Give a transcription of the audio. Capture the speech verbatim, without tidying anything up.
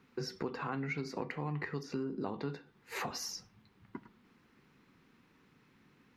Das botanisches Autorenkürzel lautet Voss.